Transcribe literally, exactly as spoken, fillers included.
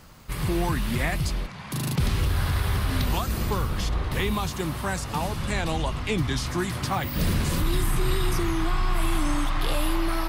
for yet? But first, they must impress our panel of industry titans.